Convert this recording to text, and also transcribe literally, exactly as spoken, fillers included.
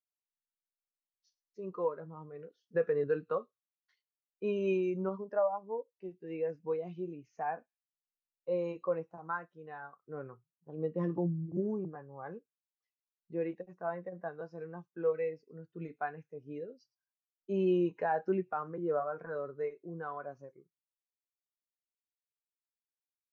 cinco horas más o menos, dependiendo del top. Y no es un trabajo que tú digas, voy a agilizar eh, con esta máquina. No, no, realmente es algo muy manual. Yo ahorita estaba intentando hacer unas flores, unos tulipanes tejidos, y cada tulipán me llevaba alrededor de una hora hacerlo.